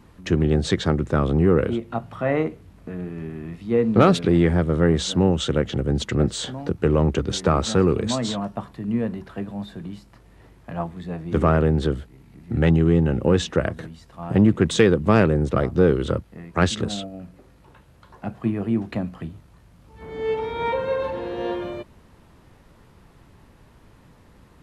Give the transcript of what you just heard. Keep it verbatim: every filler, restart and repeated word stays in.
two million six hundred thousand euros. Lastly, you have a very small selection of instruments that belong to the star soloists. The violins of Menuhin and Oistrakh, and you could say that violins like those are priceless.